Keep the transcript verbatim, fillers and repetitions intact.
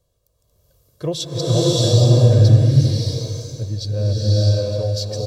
Cross is nog altijd mijn honderd. Dat is uh, zoals ik